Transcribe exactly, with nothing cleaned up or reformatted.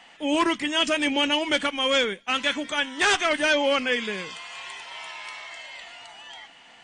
Uhuru Kenyatta ni mwanaume kama wewe, angekukanyaga hujawahi uone ile.